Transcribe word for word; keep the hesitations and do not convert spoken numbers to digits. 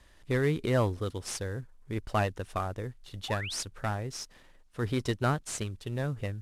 "Very ill, little sir," replied the father, to Jem's surprise, for he did not seem to know him.